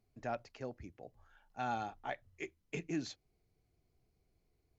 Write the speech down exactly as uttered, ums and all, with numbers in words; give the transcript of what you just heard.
out to kill people. Uh, I it, it is